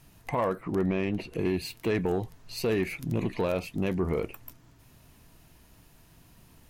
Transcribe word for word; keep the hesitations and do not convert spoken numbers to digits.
Park remains a stable, safe, middle-class neighborhood.